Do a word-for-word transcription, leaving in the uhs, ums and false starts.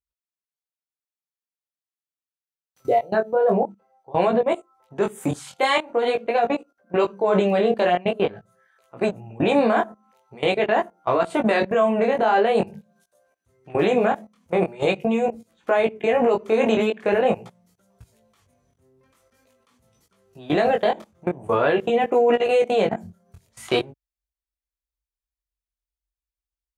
දැන් අපි බලමු කොහොමද මේ the fish tank project එක අපි block coding වලින් කරන්නේ කියලා. අපි මුලින්ම මේකට අවශ්‍ය background එක දාලා ඉමු. මුලින්ම මේ make new sprite කියන block එක delete කරලා ඉමු. ඊළඟට මේ world කියන tool එකේ තියෙන set